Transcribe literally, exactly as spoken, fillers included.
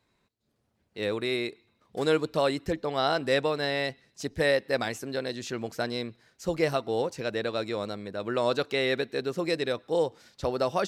예, 우리 오늘부터 이틀 동안 네 번의 집회 때 말씀 전해주실 목사님 소개하고 제가 내려가기 원합니다. 물론 어저께 예배 때도 소개드렸고 저보다 훨씬